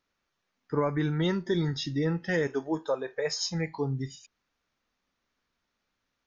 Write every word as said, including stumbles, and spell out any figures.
Probabilmente l'incidente è dovuto alle pessime condizioni